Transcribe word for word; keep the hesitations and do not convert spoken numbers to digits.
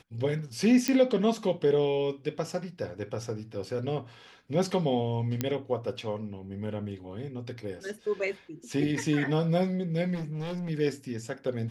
Bueno, sí, sí lo conozco, pero de pasadita, de pasadita. O sea, no, no es como mi mero cuatachón o mi mero amigo, ¿eh? No te No creas. es tu bestie. Sí, sí, no, no es mi, no es mi, no es mi bestia, exactamente.